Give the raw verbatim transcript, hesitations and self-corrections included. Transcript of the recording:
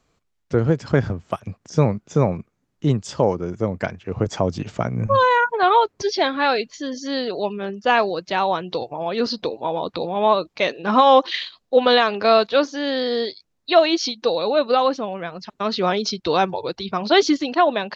对，会会很烦，这种这种硬凑的这种感觉会超级烦的。然后之前还有一次是我们在我家玩躲猫猫，又是躲猫猫，躲猫猫 again， 然后我们两个就是又一起躲，我也不知道为什么我们两个常常喜欢一起躲在某个地方，所以其实你看我们两个